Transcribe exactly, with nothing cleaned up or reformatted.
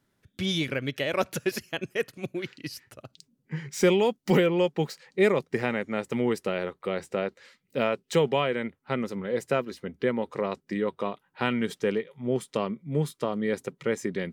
piirre, mikä erottaisi hänet muista. Se loppujen lopuksi erotti hänet näistä muista ehdokkaista. Et, ää, Joe Biden, hän on semmoinen establishment-demokraatti, joka hännysteli mustaa, mustaa miestä president,